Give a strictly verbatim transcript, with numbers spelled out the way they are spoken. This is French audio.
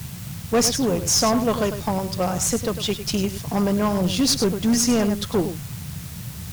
Westwood semble répondre à cet objectif en menant jusqu'au douzième trou.